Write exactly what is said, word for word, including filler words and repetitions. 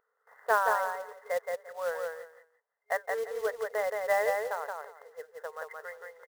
Sighed, said these words, and Biddy went to bed very sorry to give him so much grief.